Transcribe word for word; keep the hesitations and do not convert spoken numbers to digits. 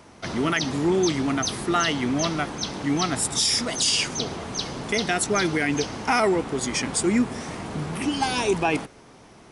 You want to grow, you want to fly, you want to you want to stretch forward. Okay, that's why we are in the arrow position. So you glide by